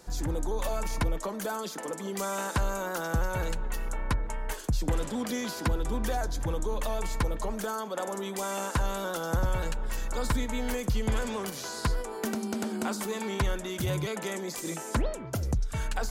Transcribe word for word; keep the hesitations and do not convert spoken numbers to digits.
She wanna go up, she wanna come down, she wanna be mine. She wanna do this, she wanna do that, she wanna go up, she wanna come down, but I wanna rewind. Cause we be making memories. I swear me and the girl get chemistry.